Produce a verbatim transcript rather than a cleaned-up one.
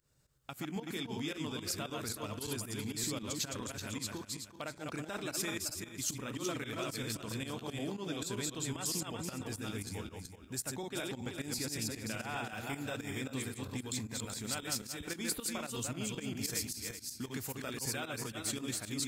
Afirmó que el gobierno del estado respaldó desde el inicio a los Charros de Jalisco para concretar las sedes y subrayó la relevancia del torneo como uno de los eventos más importantes del béisbol. Destacó que la competencia se integrará a la agenda de eventos deportivos internacionales previstos para dos mil veintiséis, lo que fortalecerá la proyección de Jalisco